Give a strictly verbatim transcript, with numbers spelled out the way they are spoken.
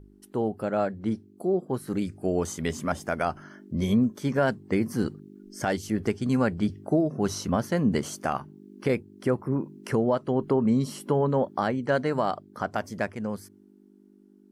党から立候補する意向を示しましたが、人気が出ず、最終的には立候補しませんでした。結局、共和党と民主党の間では形だけの